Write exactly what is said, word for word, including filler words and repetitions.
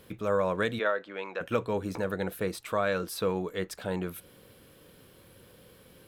People are already arguing that, look, oh, he's never going to face trial, so it's kind of